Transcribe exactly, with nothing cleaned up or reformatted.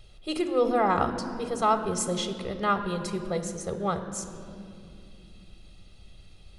He could rule her out, because obviously she could not be in two places at once.